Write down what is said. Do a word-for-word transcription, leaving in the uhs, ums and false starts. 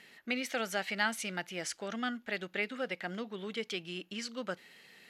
Министерот за финансии Матијас Корман предупредува дека многу луѓе ќе ги изгубат